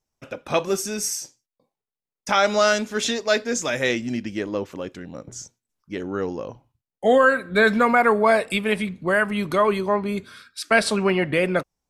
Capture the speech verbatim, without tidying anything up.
the publicist timeline for shit like this. Like, hey, you need to get low for like three months. Get real low. Or there's no matter what, even if you wherever you go, you're gonna be, especially when you're dating a